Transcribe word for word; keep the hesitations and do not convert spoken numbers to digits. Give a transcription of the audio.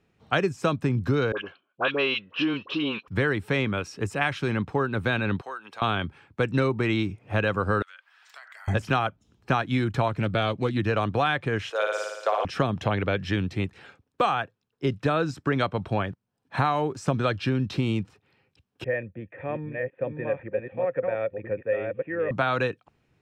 I did something good. I made Juneteenth very famous. It's actually an important event, an important time, but nobody had ever heard of it. That's not not you talking about what you did on Blackish. That's Donald Trump talking about Juneteenth. But it does bring up a point, how something like Juneteenth can become something that people talk about because they hear about it